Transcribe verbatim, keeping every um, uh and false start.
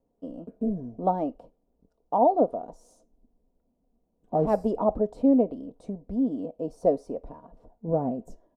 like all of us Our have the opportunity to be a sociopath. Right.